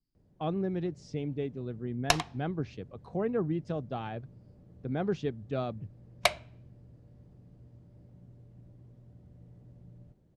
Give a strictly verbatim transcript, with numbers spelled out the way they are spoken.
unlimited same-day delivery mem membership. According to Retail Dive, the membership, dubbed